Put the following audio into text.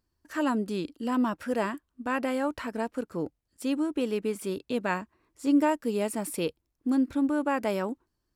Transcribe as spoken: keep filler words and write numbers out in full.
खालामदि लामाफोरा बादायाव थाग्राफोरखौ जेबो बेले बेजे एबा जिंगा गैयाजासे मोनफ्रोमबो बादायाव